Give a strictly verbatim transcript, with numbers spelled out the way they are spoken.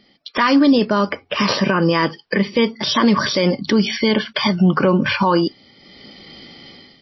Dau wynebog cellroniad, Ruffydd Llanuwchlyn, dwyffurf cefngrwm rhoi.